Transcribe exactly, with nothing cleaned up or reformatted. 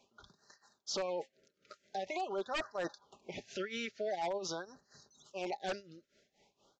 So, I think I wake up like three, four hours in, and I'm